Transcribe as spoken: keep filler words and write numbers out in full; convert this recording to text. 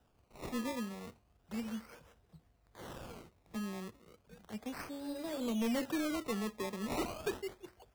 すごいね。あの、私は今モノクロだと思ってやるの。